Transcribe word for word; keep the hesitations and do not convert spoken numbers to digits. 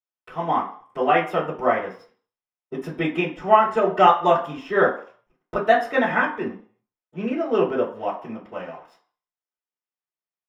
Come on. The lights are the brightest. It's a big game. Toronto got lucky, sure. But that's going to happen. You need a little bit of luck in the playoffs.